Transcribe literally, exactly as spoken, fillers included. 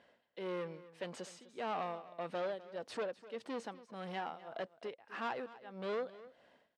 øh, fantasier, og, og hvad er litteratur, der beskæftiger sig med sådan noget her, og at det har jo det der med,